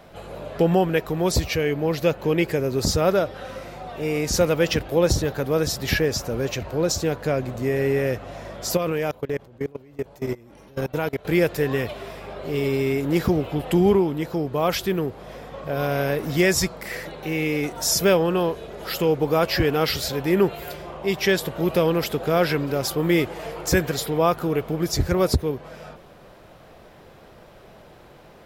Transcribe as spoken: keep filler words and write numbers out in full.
Po mom nekom osjećaju možda ko nikada do sada. I sada Večer Polesnjaka, dvadeset šesta Večer Polesnjaka, gdje je stvarno jako lijepo bilo vidjeti drage prijatelje i njihovu kulturu, njihovu baštinu, jezik i sve ono što obogaćuje našu sredinu. I često puta ono što kažem da smo mi centar Slovaka u Republici Hrvatskoj.